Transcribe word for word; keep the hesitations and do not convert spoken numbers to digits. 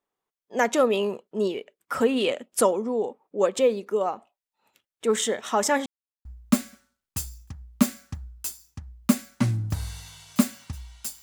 那证明你可以走入我这一个，就是好像是